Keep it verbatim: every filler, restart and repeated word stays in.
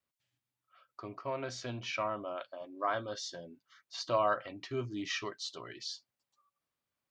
Konkona Sen Sharma and Raima Sen star in two of these short stories.